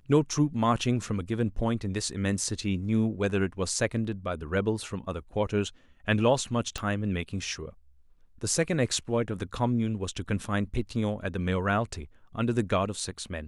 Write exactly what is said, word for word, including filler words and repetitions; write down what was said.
No troop marching from a given point in this immense city knew whether it was seconded by the rebels from other quarters and lost much time in making sure. The second exploit of the Commune was to confine Pétion at the mayoralty under the guard of six men.